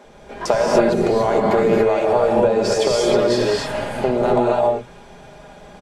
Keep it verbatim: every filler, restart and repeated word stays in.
So I had these bright green like home-based trousers from them on.